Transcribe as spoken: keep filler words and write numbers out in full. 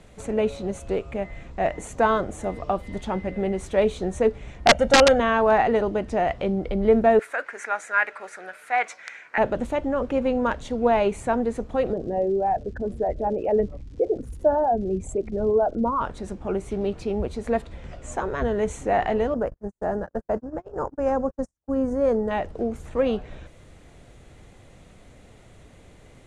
isolationistic uh, uh, stance of, of the Trump administration. So uh, the dollar now uh, a little bit uh, in, in limbo. Focus last night, of course, on the Fed, uh, but the Fed not giving much away. Some disappointment, though, uh, because uh, Janet Yellen didn't firmly signal uh, March as a policy meeting, which has left some analysts uh, a little bit concerned that the Fed may not be able to squeeze in uh, all three